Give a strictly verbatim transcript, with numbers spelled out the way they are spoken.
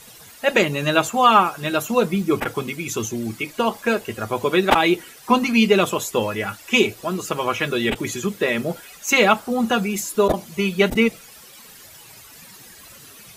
Ebbene, nella sua, nella sua video che ha condiviso su TikTok, che tra poco vedrai, condivide la sua storia, che quando stava facendo gli acquisti su Temu si è appunto visto degli addetti